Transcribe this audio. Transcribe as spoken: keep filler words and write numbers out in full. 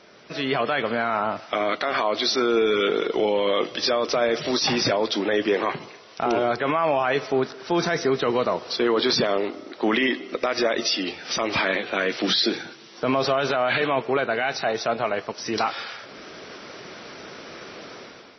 跟住以後都係咁樣啊？呃，剛好就是我比較在夫妻小組那邊哈。誒，咁啱我喺夫夫妻小組嗰度，所以我就想鼓勵大家一起上台來服侍。咁我所以就希望鼓勵大家一齊上台嚟服侍啦。